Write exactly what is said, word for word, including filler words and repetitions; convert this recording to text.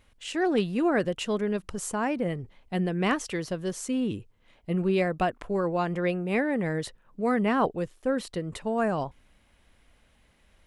Surely you are the children of Poseidon, and the masters of the sea, and we are but poor wandering mariners, worn out with thirst and toil.